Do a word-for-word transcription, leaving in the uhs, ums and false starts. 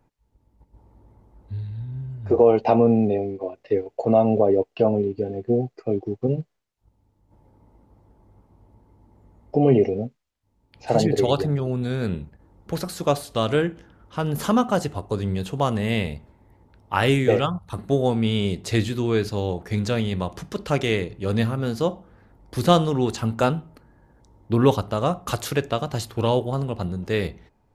음, 그걸 담은 내용인 것 같아요. 고난과 역경을 이겨내고 결국은 꿈을 이루는 사실 저 사람들의 같은 이야기. 경우는 폭삭수가 수다를 한 삼 화까지 봤거든요, 초반에. 네, 아이유랑 박보검이 제주도에서 굉장히 막 풋풋하게 연애하면서 부산으로 잠깐 놀러 갔다가 가출했다가 다시 돌아오고 하는 걸 봤는데